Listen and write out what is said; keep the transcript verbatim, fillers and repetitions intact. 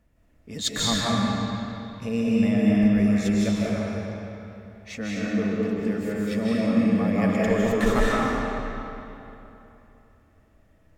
is coming. Amen. Praise God. Sharing a little bit there for Jonah and my editorial comment.